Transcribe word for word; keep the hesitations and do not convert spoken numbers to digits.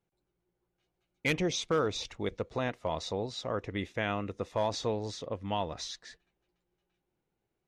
Interspersed with the plant fossils are to be found the fossils of molluscs.